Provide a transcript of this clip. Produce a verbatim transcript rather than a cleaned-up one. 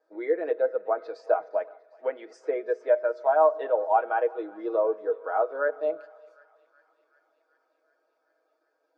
weird, and it does a bunch of stuff. Like when you save the C S S file, it'll automatically reload your browser, I think.